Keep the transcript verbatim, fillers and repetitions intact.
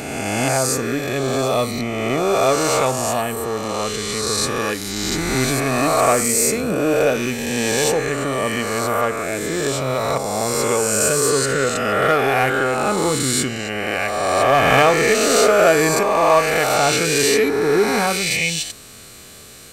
have a reason of self design for the logic because like which is I've seen that the initial picture of the Razor Viper as it is not long ago, and since those pictures are fairly accurate, I'm going to assume they're very accurate. Uh, now the picture show that in typical object fashion, the shape really hasn't changed